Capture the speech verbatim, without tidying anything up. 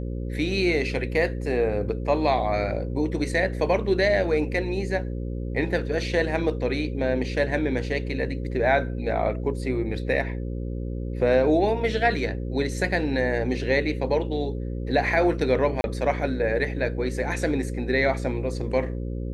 في شركات آه، بتطلع آه، بأتوبيسات، فبرضه ده وإن كان ميزة إن أنت ما بتبقاش شايل هم الطريق، ما مش شايل هم مشاكل، أديك بتبقى قاعد على الكرسي ومرتاح. ف ومش غالية، والسكن آه، مش غالي، فبرضه لا، حاول تجربها بصراحة. الرحلة كويسة، أحسن من اسكندرية وأحسن من راس البر.